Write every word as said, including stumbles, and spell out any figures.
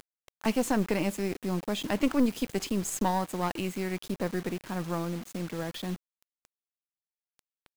I guess I'm going to answer the own question. I think when you keep the team small, it's a lot easier to keep everybody kind of rowing in the same direction.